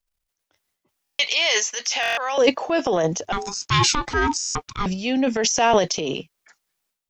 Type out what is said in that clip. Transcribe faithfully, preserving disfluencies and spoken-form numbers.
It is the temporal equivalent of the spatial concept of universality.